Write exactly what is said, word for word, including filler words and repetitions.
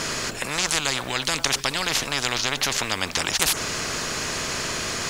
ni de la igualdad entre españoles ni de los derechos fundamentales.